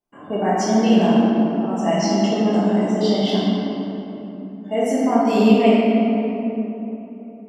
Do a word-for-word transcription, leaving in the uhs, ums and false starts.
会把精力呢放在新出生的孩子身上，孩子放第一位。